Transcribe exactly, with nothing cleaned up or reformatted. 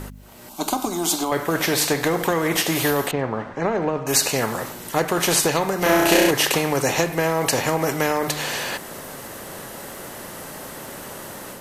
A couple years ago I purchased a GoPro H D Hero camera, and I love this camera. I purchased the helmet mount kit, which came with a head mount, a helmet mount,